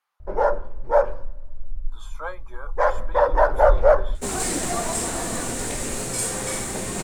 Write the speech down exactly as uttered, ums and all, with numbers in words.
The stranger was speaking of secrets.